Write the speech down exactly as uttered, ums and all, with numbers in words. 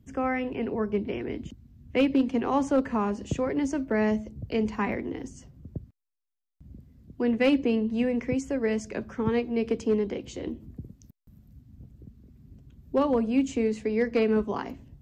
scarring, and organ damage. Vaping can also cause shortness of breath and tiredness. When vaping, you increase the risk of chronic nicotine addiction. What will you choose for your game of life?